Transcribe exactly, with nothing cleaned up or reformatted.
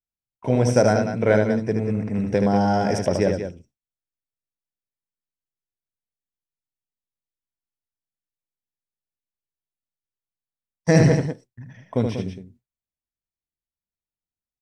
cómo estarán realmente en un, en un tema espacial. Con Chile.